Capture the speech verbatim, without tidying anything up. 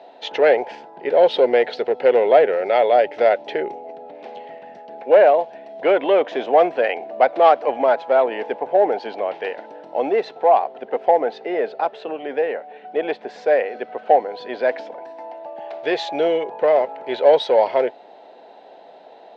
strength, it also makes the propeller lighter, and I like that too. Well, good looks is one thing, but not of much value if the performance is not there. On this prop, the performance is absolutely there. Needless to say, the performance is excellent. This new prop is also one hundred